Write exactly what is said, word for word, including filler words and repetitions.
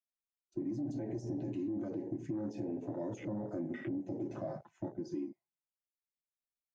Zu diesem Zweck ist in der gegenwärtigen Finanziellen Vorausschau ein bestimmter Betrag vorgesehen.